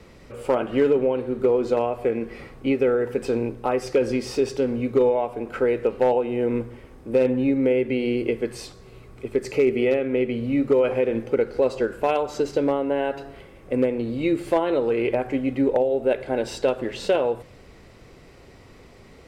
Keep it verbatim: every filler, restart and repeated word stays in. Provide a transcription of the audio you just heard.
front. You're the one who goes off and either if it's an iSCSI system, you go off and create the volume. Then you maybe, if it's if it's K V M, maybe you go ahead and put a clustered file system on that. And then you finally, after you do all of that kind of stuff yourself,